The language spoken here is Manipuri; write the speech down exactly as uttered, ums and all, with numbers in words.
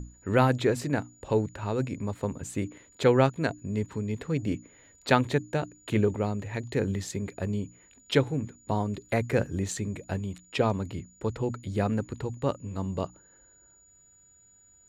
ꯔꯥꯖ꯭ꯌ ꯑꯁꯤꯅ ꯐꯧ ꯊꯥꯕꯒꯤ ꯃꯐꯝ ꯑꯁꯤ ꯆꯥꯎꯔꯥꯛꯅ ꯅꯤꯐꯨ ꯅꯤꯊꯣꯏꯗꯤ ꯆꯥꯡꯆꯠꯇ ꯀꯤꯂꯣꯒ꯭ꯔꯥꯝ ꯍꯦꯛꯇꯔ ꯂꯤꯁꯤꯡ ꯑꯅꯤ ꯆꯍꯨꯝ ꯄꯥꯎꯟꯗ ꯑꯦꯀꯔ ꯂꯤꯁꯤꯡ ꯑꯅꯤ ꯆꯥꯝꯃꯒꯤ ꯄꯣꯠꯊꯣꯛ ꯌꯥꯝꯅ ꯄꯨꯊꯣꯛꯄ ꯉꯝꯕ